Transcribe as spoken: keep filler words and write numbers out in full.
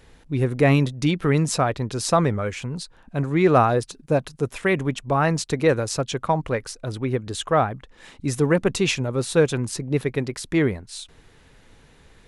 We have gained deeper insight into some emotions and realized that the thread which binds together such a complex as we have described is the repetition of a certain significant experience.